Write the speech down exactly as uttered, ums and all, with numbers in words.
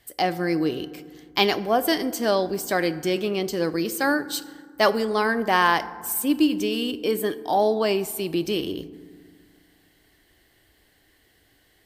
every week. And it wasn't until we started digging into the research that we learned that C B D isn't always C B D.